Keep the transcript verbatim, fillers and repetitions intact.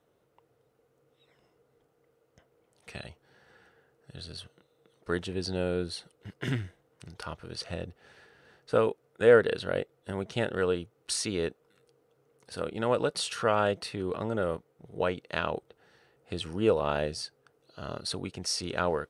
Okay. There's this bridge of his nose, on top of his head. So there it is, right? And we can't really see it. So you know what? Let's try to, I'm going to white out his real eyes uh, so we can see our